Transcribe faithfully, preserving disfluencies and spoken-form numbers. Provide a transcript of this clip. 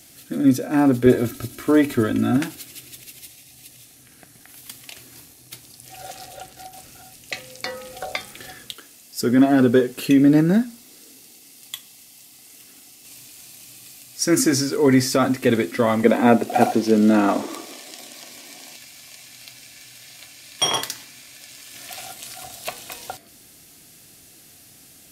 I think we need to add a bit of paprika in there. So we're going to add a bit of cumin in there. Since this is already starting to get a bit dry, I'm going to add the peppers in now.